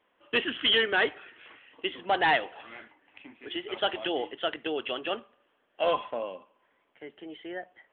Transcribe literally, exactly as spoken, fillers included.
This is for you, mate. This is my nail. Which is, it's like a door. It's like a door, John John. Oh. Can, can you see that?